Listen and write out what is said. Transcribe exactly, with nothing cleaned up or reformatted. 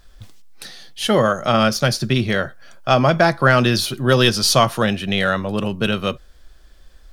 Sure. Uh, it's nice to be here. Uh, my background is really as a software engineer. I'm a little bit of a